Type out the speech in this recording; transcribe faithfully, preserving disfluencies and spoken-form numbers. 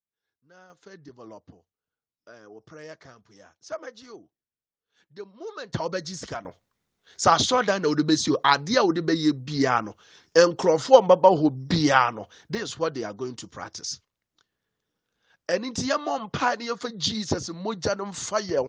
na fe develop eh wo prayer camp ya samaji o the moment a obeji sika no sa so dan na odebesi o ade a odebe ye bia no enkrofo mbaba ho bia no this is what they are going to practice. And into your mom party of Jesus moja no fire